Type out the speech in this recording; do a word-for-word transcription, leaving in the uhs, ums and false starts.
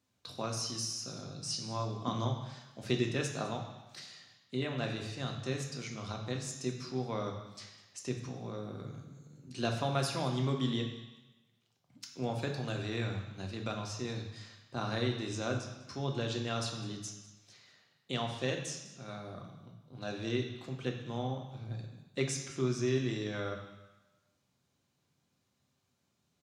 trois, six, six mois ou un an, on fait des tests avant. Et on avait fait un test, je me rappelle, c'était pour, euh, c'était pour euh, de la formation en immobilier, où en fait on avait, euh, on avait balancé euh, pareil des ads pour de la génération de leads. Et en fait, euh, on avait complètement euh, explosé les... Euh,